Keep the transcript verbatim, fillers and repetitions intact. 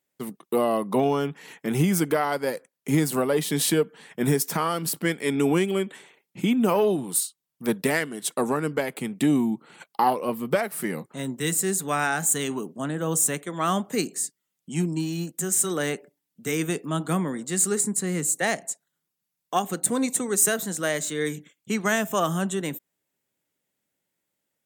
uh, going, and he's a guy that his relationship and his time spent in New England, he knows the damage a running back can do out of the backfield. And this is why I say with one of those second round picks, you need to select David Montgomery. Just listen to his stats. Off of twenty-two receptions last year, he ran for one hundred